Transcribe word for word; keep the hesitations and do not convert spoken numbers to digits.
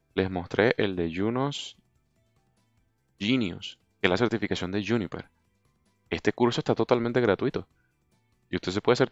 les mostré el de Junos Genius, que es la certificación de Juniper. Este curso está totalmente gratuito y usted se puede certificar